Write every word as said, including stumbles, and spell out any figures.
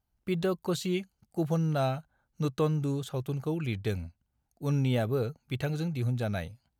पिदक्कोझी कुभुन्ना नुटन्डु सावथुनखौ लिरदों, उननियाबो बिथांजों दिहुनजानाय।